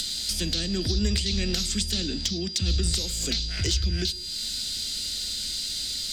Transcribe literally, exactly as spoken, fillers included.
Denn deine Runden klingen nach Freestyle total besoffen. Ich komm mit